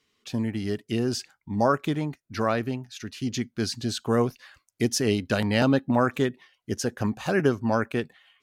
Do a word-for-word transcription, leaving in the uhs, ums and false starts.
opportunity it is. Marketing driving strategic business growth. It's a dynamic market. It's a competitive market.